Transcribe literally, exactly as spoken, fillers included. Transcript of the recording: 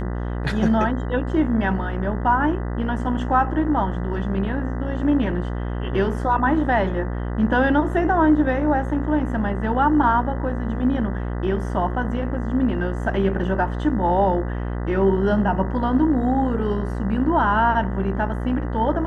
E nós, eu tive minha mãe e meu pai, e nós somos quatro irmãos, duas meninas e dois meninos. Eu sou a mais velha. Então eu não sei de onde veio essa influência, mas eu amava coisa de menino. Eu só fazia coisa de menino. Eu saía pra jogar futebol, eu andava pulando muro, subindo árvore, tava sempre toda